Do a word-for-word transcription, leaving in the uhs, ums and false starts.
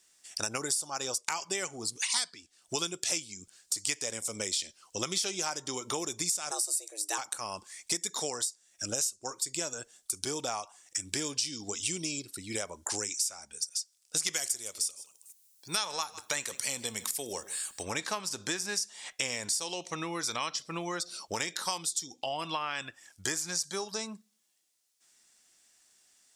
And I know there's somebody else out there who is happy, willing to pay you to get that information. Well, let me show you how to do it. Go to the side hustle seekers dot com, get the course, and let's work together to build out and build you what you need for you to have a great side business. Let's get back to the episode. There's not a lot to thank a pandemic for, but when it comes to business and solopreneurs and entrepreneurs, when it comes to online business building,